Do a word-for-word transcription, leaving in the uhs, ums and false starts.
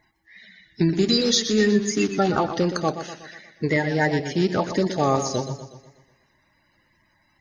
In Videospielen zieht man auch den Kopf, in der Realität auch den Torso.